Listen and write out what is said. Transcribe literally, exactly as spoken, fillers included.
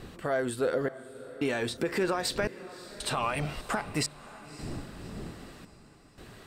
pros that are in videos, because I spend time practicing